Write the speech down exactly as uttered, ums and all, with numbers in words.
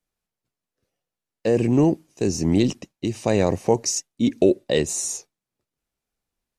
Rnu tazmilt i Firefox i O S.